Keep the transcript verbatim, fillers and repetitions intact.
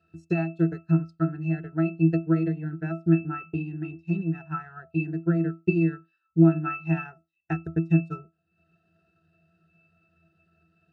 stature that comes from inherited ranking, the greater your investment might be in maintaining that hierarchy, and the greater fear one might have at the potential